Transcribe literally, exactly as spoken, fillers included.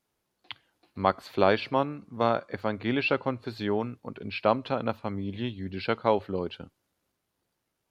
Max Fleischmann war evangelischer Konfession und entstammte einer Familie jüdischer Kaufleute.